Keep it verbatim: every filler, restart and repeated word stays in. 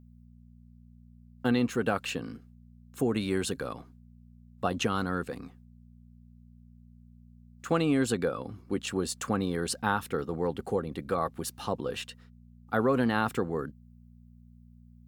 An Introduction, forty years ago, by John Irving. Twenty years ago, which was twenty years after The World According to Garp was published, I wrote an afterword